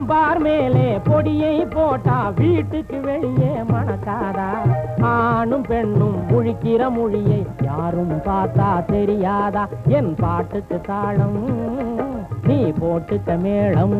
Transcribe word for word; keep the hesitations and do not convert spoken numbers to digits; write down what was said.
பார் மேலே பொடியை போட்டா வீட்டுக்கு வெளியே மணக்காதா ஆணும் பெண்ணும் முழிக்கிற மொழியை யாரும் பார்த்தா தெரியாதா என் பாட்டுக்கு தாளம் நீ போட்டுக்க மேளம்